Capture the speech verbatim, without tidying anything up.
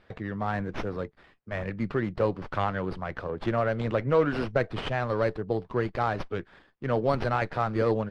of your mind that says, like, man, it'd be pretty dope if Conor was my coach. You know what I mean? Like, no disrespect to Chandler, right? They're both great guys, but, you know, one's an icon, the other one